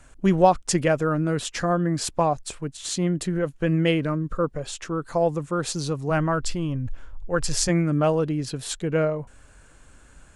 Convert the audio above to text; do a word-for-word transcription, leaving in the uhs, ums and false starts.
We walked together in those charming spots which seemed to have been made on purpose to recall the verses of Lamartine or to sing the melodies of Scudo.